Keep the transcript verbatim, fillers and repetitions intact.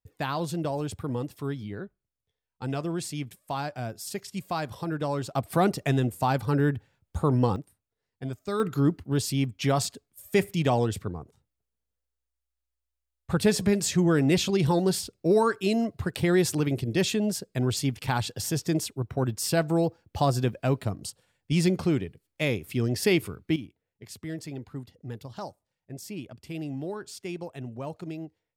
one thousand dollars per month for a year. Another received five, uh, six thousand five hundred dollars upfront and then five hundred dollars per month. And the third group received just fifty dollars per month. Participants who were initially homeless or in precarious living conditions and received cash assistance reported several positive outcomes. These included A, feeling safer, B, experiencing improved mental health, and C, obtaining more stable and welcoming